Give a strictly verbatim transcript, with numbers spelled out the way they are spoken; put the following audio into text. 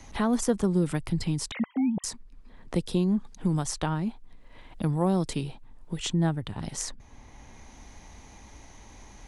Palace of the Louvre contains two things: the king who must die, and royalty which never dies.